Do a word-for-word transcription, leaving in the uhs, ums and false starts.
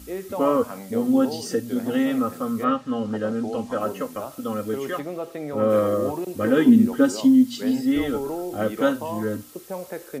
Bon, moi dix-sept degrés, ma femme vingt, non, on met la même température partout dans la voiture. Euh, bah là, il y a une place inutilisée à la place du...